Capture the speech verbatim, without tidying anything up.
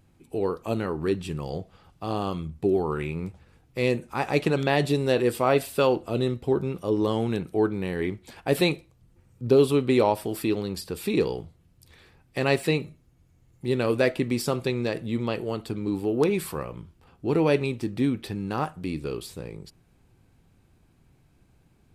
or unoriginal, um, boring. And I, I can imagine that if I felt unimportant, alone, and ordinary, I think those would be awful feelings to feel. And I think, you know, that could be something that you might want to move away from. What do I need to do to not be those things?